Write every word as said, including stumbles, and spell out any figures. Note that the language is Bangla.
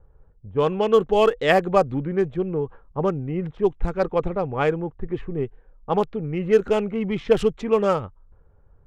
জন্মানোর পর এক বা দুদিনের জন্য আমার নীল চোখ থাকার কথাটা মায়ের মুখ থেকে শুনে আমার তো নিজের কানকেই বিশ্বাস হচ্ছিল না।